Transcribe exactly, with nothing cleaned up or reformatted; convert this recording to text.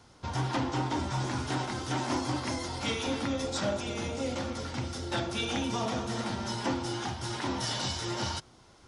기부처기에 남기고